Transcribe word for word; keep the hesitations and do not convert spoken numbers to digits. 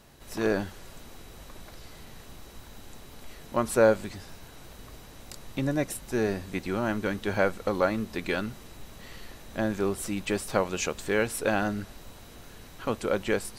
uh, once I've in the next uh, video I'm going to have aligned the gun, and we'll see just how the shot fares and how to adjust